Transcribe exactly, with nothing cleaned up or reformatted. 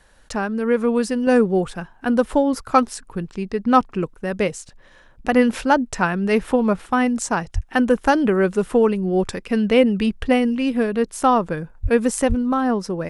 Time the river was in low water, and the falls consequently did not look their best, but in flood time they form a fine sight, and the thunder of the falling water can then be plainly heard at Tsavo, over seven miles away.